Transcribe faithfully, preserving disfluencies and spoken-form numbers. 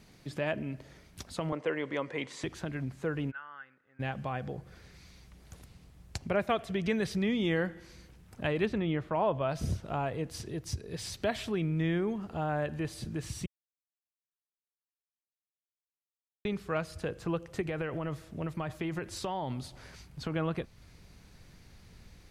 use that, and Psalm one thirty will be on page six hundred thirty-nine in that Bible. But I thought to begin this new year, uh, it is a new year for all of us. Uh, it's it's especially new uh, this this season for us to, to look together at one of one of my favorite Psalms. So we're going to look at